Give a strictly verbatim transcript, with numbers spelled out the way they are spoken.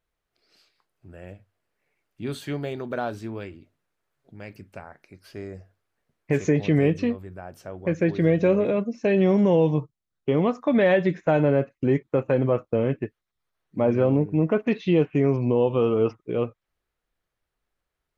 né? E os filmes aí no Brasil aí? Como é que tá? O que que você, você conta aí de Recentemente, novidade? Saiu alguma coisa recentemente eu, boa eu aí? não sei nenhum novo. Tem umas comédias que saem na Netflix, tá saindo bastante, mas eu nu- Hum, nunca assisti assim os novos. Eu, eu,